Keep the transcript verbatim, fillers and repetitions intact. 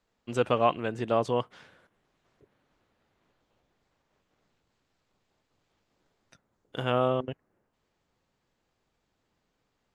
einen separaten Ventilator. Äh,